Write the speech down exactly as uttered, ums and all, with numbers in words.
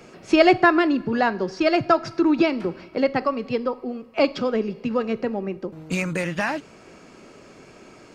Si él está manipulando, si él está obstruyendo, él está cometiendo un hecho delictivo en este momento. ¿Y en verdad?